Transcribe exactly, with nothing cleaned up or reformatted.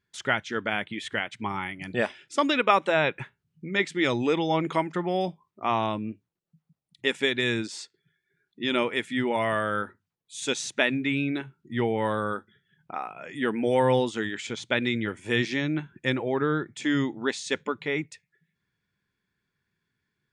scratch your back, you scratch mine. And yeah. something about that makes me a little uncomfortable. Um, if it is, you know, if you are suspending your uh, your morals or you're suspending your vision in order to reciprocate